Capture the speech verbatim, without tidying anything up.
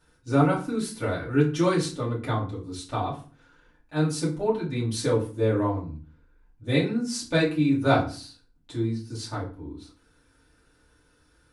Zarathustra rejoiced on account of the staff, and supported himself thereon. Then spake he thus to his disciples,